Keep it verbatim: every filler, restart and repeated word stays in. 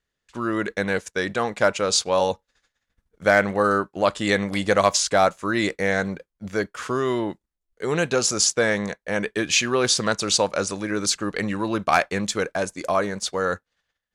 screwed. And if they don't catch us, well, then we're lucky and we get off scot-free. And the crew, Una does this thing, and it, she really cements herself as the leader of this group, and you really buy into it as the audience, where